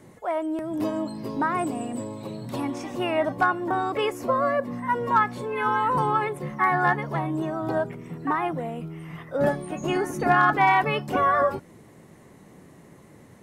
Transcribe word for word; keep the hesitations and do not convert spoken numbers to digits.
When you moo my name, can't you hear the bumblebee swarm? I'm watching your horns, I love it when you look my way. Look at you, strawberry cow.